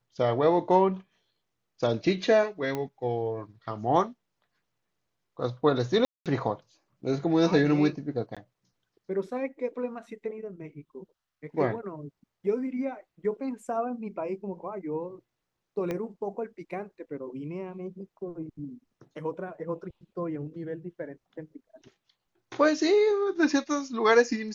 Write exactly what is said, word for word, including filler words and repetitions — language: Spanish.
O sea, huevo con salchicha, huevo con jamón, cosas por el estilo y frijoles. Es como un desayuno muy Oye, típico acá. pero ¿sabes qué problema sí he tenido en México? Es que, Bueno, bueno, yo diría, yo pensaba en mi país como que, ah, yo tolero un poco el picante, pero vine a México y es otra, es otra historia, un nivel diferente en picante. pues sí, de ciertos lugares sí